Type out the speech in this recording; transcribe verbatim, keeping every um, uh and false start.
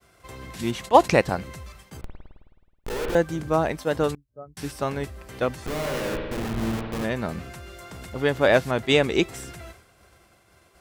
Nee, Sportklettern. Die war in zwanzig zwanzig Sonic dabei. Erinnern. Auf jeden Fall erstmal B M X.